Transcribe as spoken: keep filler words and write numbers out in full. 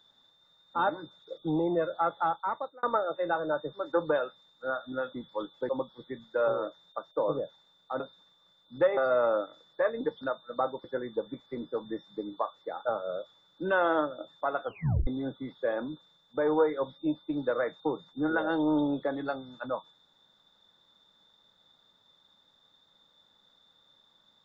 At, miner, at uh, apat lamang ang kailangan natin. The belt na, na people, so mag-proceed uh, pastor. Yeah. And they uh, telling the na, bago especially the victims of this Dengvaxia uh-huh. na palakas immune system by way of eating the right food. Yun yeah. lang ang kanilang ano